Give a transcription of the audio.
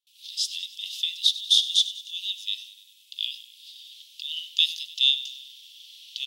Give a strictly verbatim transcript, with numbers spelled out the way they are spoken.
Já está em perfeitas condições, como podem ver, tá? Então não perca tempo.